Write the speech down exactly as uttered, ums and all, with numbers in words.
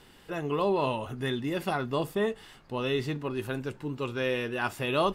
En globo del diez al doce podéis ir por diferentes puntos de, de Azeroth